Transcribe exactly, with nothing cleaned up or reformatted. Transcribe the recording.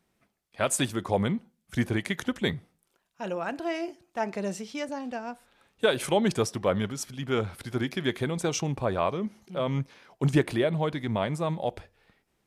Herzlich willkommen, Friederike Knüppling. Hallo André, danke, dass ich hier sein darf. Ja, ich freue mich, dass du bei mir bist, liebe Friederike. Wir kennen uns ja schon ein paar Jahre mhm. ähm, und wir klären heute gemeinsam, ob